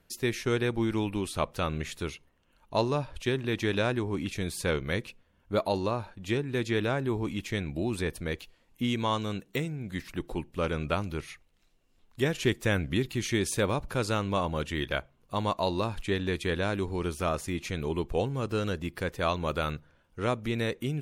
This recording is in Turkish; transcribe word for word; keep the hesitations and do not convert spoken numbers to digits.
hadiste şöyle buyurulduğu saptanmıştır: Allah Celle Celaluhu için sevmek ve Allah Celle Celaluhu için buğz etmek, imanın en güçlü kulplarındandır. Gerçekten bir kişi sevap kazanma amacıyla ama Allah Celle Celaluhu rızası için olup olmadığını dikkate almadan, Rabbine in